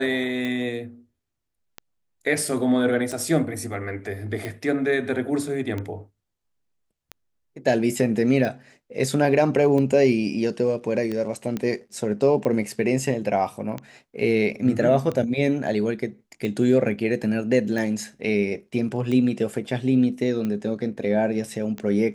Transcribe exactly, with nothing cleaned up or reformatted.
de eso, como de organización principalmente, de gestión de, de recursos y tiempo. ¿Qué tal, Vicente? Mira, es una gran pregunta y, y yo te voy a poder ayudar bastante, sobre todo por mi experiencia en el trabajo, ¿no? Eh, mi Ujú. trabajo también, al igual que, que el tuyo, requiere tener deadlines, eh, tiempos límite o fechas límite donde tengo que entregar ya sea un proyecto